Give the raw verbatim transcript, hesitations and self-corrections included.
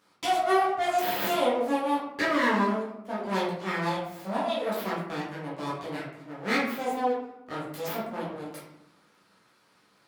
yourself back on the back and act of romanticism and disappointment.